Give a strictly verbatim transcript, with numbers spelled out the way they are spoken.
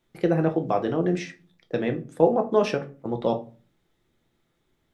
كده هناخد بعضنا ونمشي. تمام، فهم اتناشر، فمتوقع